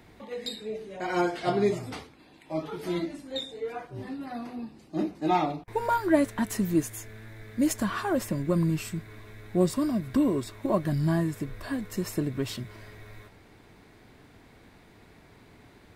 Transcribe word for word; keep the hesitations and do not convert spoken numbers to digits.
Human rights activist Mister Harrison Wemnishu was one of those who organized the birthday celebration.